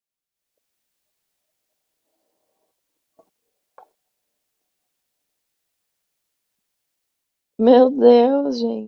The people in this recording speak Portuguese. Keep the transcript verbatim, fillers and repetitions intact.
Meu Deus, gente.